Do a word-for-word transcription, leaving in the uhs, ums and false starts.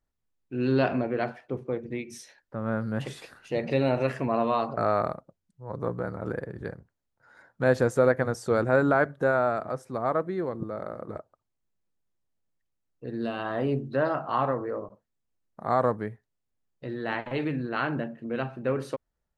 لا ما بيلعبش في التوب فايف ليجز. تمام ماشي. شك... شكلنا نرخم على بعض. اه، الموضوع باين عليه جامد. ماشي، هسألك انا السؤال، هل اللاعب ده اصل عربي ولا لا؟ اللعيب ده عربي اه. عربي. اللعيب اللي عندك بيلعب في الدوري السعودي.